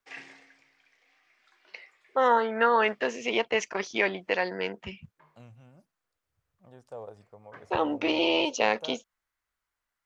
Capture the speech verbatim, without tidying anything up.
Ay, no, entonces ella te escogió literalmente. Uh-huh. Yo estaba así como... Tan bella, aquí